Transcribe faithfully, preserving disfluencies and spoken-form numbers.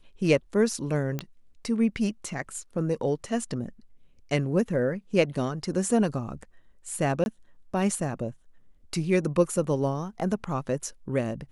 He had first learned to repeat texts from the Old Testament, and with her he had gone to the synagogue, Sabbath by Sabbath, to hear the books of the law and the prophets read.